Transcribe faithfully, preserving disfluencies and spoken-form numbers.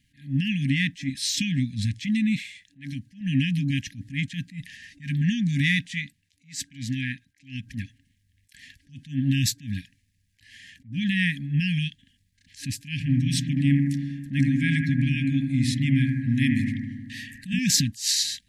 malo riječi solju začinjenih, nego puno nadugačko pričati, jer mnogo riječi ispraznuje tlapnja. Potom nastavlja. Bolje je malo sa strahom gospodnjim, nego veliko blago i s njime nemir. Klasac